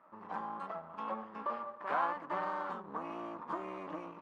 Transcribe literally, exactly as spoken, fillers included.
Когда мы были